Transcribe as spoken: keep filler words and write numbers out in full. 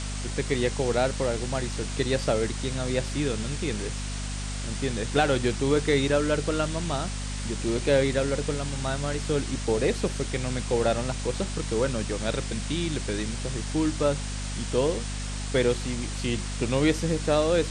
Yo te quería cobrar por algo, Marisol quería saber quién había sido, ¿no entiendes? ¿No entiendes? Claro, yo tuve que ir a hablar con la mamá, yo tuve que ir a hablar con la mamá de Marisol y por eso fue que no me cobraron las cosas, porque bueno, yo me arrepentí, le pedí muchas disculpas y todo, pero si, si tú no hubieses echado eso,